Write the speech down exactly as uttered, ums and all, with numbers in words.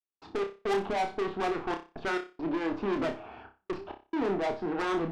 forecast-based weather forecast are guaranteed, but this key index is around